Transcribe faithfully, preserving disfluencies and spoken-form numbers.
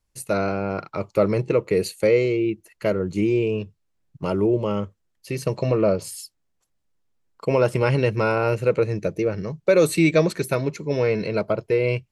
Está actualmente lo que es Fate, Karol G, Maluma. Sí, son como las, como las imágenes más representativas, ¿no? Pero sí, digamos que está mucho como en, en la parte